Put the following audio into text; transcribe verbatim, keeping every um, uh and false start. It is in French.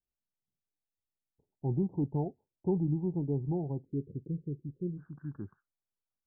En d'autres temps, tant de nouveaux engagements auraient pu être consentis sans difficulté.